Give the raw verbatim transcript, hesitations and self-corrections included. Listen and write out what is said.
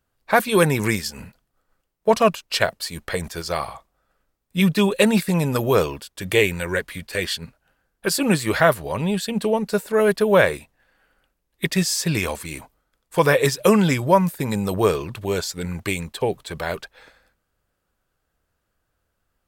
Have you any reason? What odd chaps you painters are. You do anything in the world to gain a reputation. As soon as you have one, you seem to want to throw it away. It is silly of you, for there is only one thing in the world worse than being talked about.